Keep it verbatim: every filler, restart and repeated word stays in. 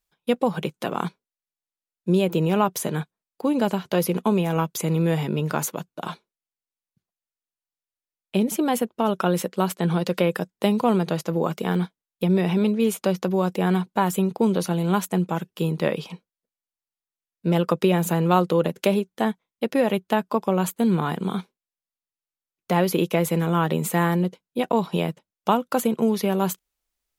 ja pohdittavaa. Mietin jo lapsena, kuinka tahtoisin omia lapsiani myöhemmin kasvattaa. Ensimmäiset palkalliset lastenhoitokeikat tein kolmetoistavuotiaana ja myöhemmin viisitoistavuotiaana pääsin kuntosalin lastenparkkiin töihin. Melko pian sain valtuudet kehittää ja pyörittää koko lasten maailmaa. Täysi-ikäisenä laadin säännöt ja ohjeet, palkkasin uusia lasten